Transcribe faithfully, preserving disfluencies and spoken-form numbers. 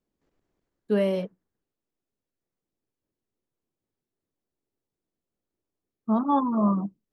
对，哦。